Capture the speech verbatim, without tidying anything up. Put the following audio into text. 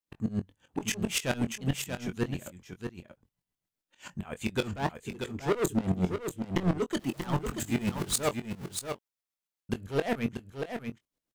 which will be shown in a future video. Future video. Now, if you go back, if you go controls menu and look at the output viewing result, the glaring, the glaring